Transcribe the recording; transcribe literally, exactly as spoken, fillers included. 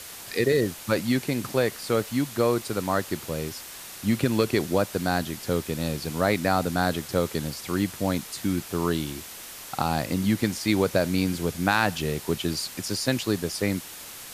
It is, but you can click so if you go to the marketplace, you can look at what the magic token is, and right now the magic token is three point two three, uh, and you can see what that means with magic, which is it's essentially the same